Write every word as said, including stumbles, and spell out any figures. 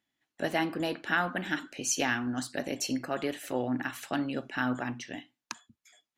Byddai'n gwneud pawb yn hapus iawn os byddai ti'n codi'r ffôn a ffonio pawb adre.